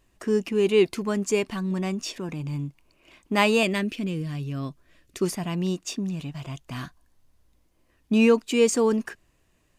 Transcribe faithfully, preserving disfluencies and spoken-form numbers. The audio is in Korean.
그 교회를 두 번째 방문한 칠월에는 나의 남편에 의하여 두 사람이 침례를 받았다. 뉴욕주에서 온 그